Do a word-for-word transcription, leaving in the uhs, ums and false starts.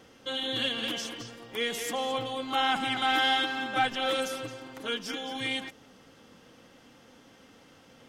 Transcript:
E solo mahiman bajus tajuit